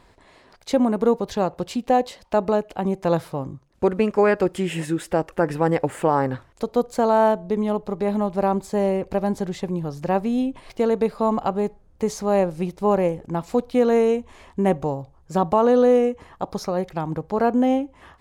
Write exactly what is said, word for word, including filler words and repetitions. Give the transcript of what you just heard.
K čemu nebudou potřebovat počítač, tablet ani telefon. Podmínkou je totiž zůstat takzvaně offline. Toto celé by mělo proběhnout v rámci prevence duševního zdraví. Chtěli bychom, aby ty svoje výtvory nafotili nebo zabalili a poslali k nám do poradny.